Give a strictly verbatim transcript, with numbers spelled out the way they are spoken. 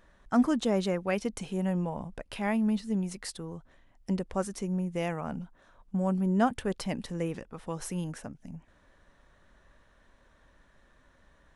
Uncle J J waited to hear no more, but carrying me to the music stool and depositing me thereon, warned me not to attempt to leave it before singing something.